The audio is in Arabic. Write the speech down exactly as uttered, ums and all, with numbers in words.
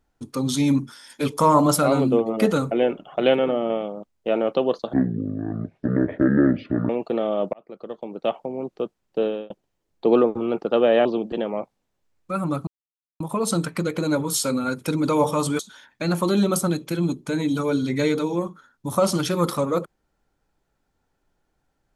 التنظيم، القاعة يا عم مثلا ده كده. حاليا حاليا انا يعني يعتبر صح. ممكن ابعت لك الرقم بتاعهم وانت ت- تقول لهم ان انت تابع يعزم الدنيا معاهم. فاهمك. ما خلاص انت كده كده، انا بص انا الترم ده خلاص بيص. انا فاضل لي مثلا الترم التاني اللي هو اللي جاي ده، وخلاص انا شبه اتخرجت.